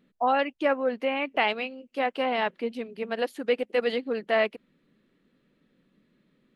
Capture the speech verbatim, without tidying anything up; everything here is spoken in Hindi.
और क्या बोलते हैं, टाइमिंग क्या क्या है आपके जिम की? मतलब सुबह कितने बजे खुलता है?